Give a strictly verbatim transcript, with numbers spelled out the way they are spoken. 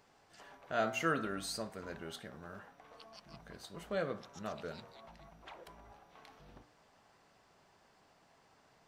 Uh, I'm sure there's something they do, just can't remember. Okay, so which way have I not been?